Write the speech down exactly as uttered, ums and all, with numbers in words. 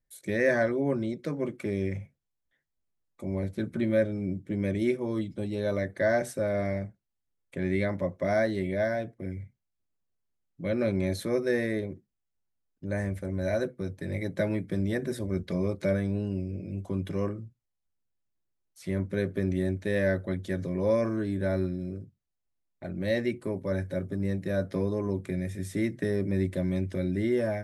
Es que es algo bonito porque como es el primer, primer hijo y no llega a la casa, que le digan papá, llegar, pues bueno, en eso de las enfermedades, pues tiene que estar muy pendiente, sobre todo estar en un, un control, siempre pendiente a cualquier dolor, ir al, al médico para estar pendiente a todo lo que necesite, medicamento al día.